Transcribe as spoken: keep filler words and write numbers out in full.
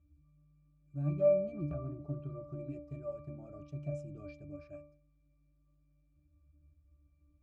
و اگر نمیتوانیم کنترل کنیم اطلاعات ما را چه کسی داشته باشد.